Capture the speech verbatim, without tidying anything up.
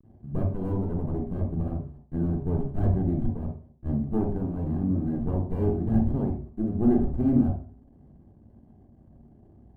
Buffalo that everybody talks about, and of course tragedy struck. Unfortunately, him and his old age, actually, he was with his team up